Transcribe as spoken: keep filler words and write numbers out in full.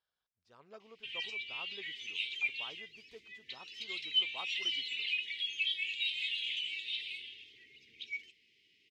জানলাগুলোতে তখনও দাগ লেগেছিল, আর বাইরের দিকটায় কিছু দাগ ছিল যেগুলো বাদ পড়ে গেছিল।